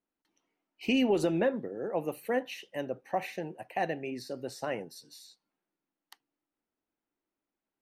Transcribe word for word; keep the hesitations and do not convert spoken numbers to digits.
He was a member of the French and the Prussian Academies of the Sciences.